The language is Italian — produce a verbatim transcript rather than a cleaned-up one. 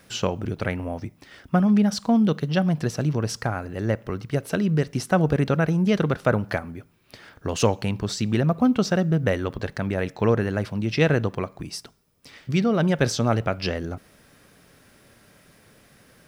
sobrio tra i nuovi, ma non vi nascondo che già mentre salivo le scale dell'Apple di Piazza Liberty stavo per ritornare indietro per fare un cambio. Lo so che è impossibile, ma quanto sarebbe bello poter cambiare il colore dell'iPhone dieci erre dopo l'acquisto. Vi do la mia personale pagella.